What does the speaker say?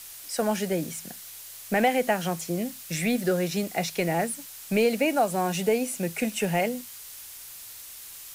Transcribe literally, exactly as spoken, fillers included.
sur mon judaïsme. Ma mère est argentine, juive d'origine ashkénaze, mais élevée dans un judaïsme culturel